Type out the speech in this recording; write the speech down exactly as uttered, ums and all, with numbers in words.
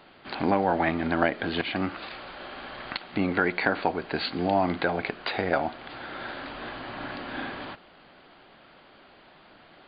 lower wing in the right position, being very careful with this long, delicate tail.